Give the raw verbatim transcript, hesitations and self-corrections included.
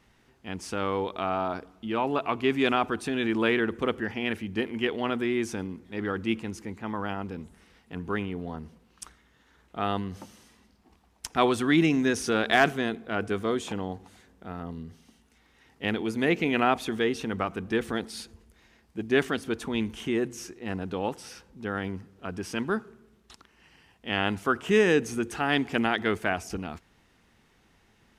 And so uh, y'all, I'll give you an opportunity later to put up your hand if you didn't get one of these, and maybe our deacons can come around and, and bring you one. Um, I was reading this uh, Advent uh, devotional, um, and it was making an observation about the difference, the difference between kids and adults during uh, December. And for kids, the time cannot go fast enough.